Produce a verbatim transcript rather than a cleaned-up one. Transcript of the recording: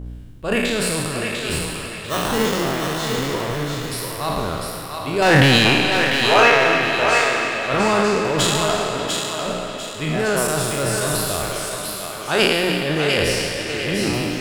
పరీక్ష సౌకర్యం స్థాపన డిఆర్డీ పరమాణు ఔషధ విజ్ఞాన శాస్త్ర సంస్థ ఐఎన్ఎంఏఎస్